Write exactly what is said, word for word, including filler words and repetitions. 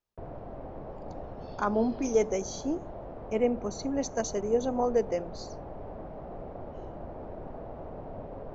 Amb un pillet així, era impossible estar seriosa molt de temps.